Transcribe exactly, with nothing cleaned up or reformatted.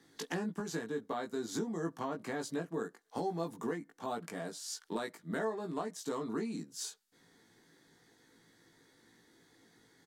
and presented by the Zoomer Podcast Network, home of great podcasts like Marilyn Lightstone Reads.